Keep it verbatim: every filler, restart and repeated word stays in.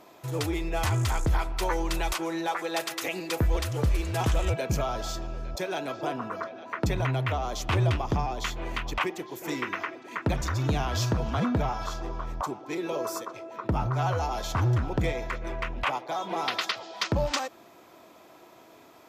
So we not a go, not go like we like to take the photo in a tell her the trash, tell her no bando, tell her no cash, tell her my hash, chipete kufila, got it in yash, oh my gosh, two pillows, bagalash, muge, bagamatch, oh my.